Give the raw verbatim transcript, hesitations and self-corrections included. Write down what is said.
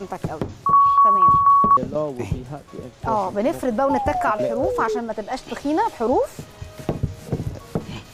قوي. تمام. اه بنفرد بقى ونتك على الحروف عشان ما تبقاش تخينه الحروف.